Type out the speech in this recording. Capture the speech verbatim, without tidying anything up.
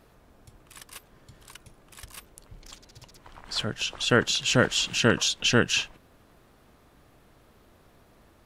Search, search, search, search, search.